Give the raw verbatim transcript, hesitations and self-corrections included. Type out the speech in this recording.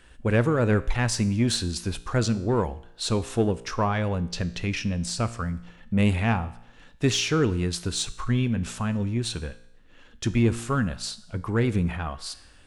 Whatever other passing uses this present world, so full of trial and temptation and suffering, may have, this surely is the supreme and final use of it, to be a furnace, a graving house,